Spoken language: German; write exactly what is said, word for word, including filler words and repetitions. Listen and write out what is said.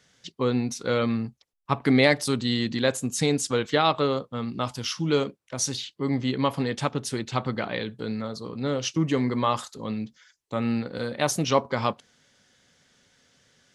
Und ähm, habe gemerkt, so die, die letzten zehn, zwölf Jahre ähm, nach der Schule, dass ich irgendwie immer von Etappe zu Etappe geeilt bin. Also ne, Studium gemacht und dann äh, erst einen Job gehabt.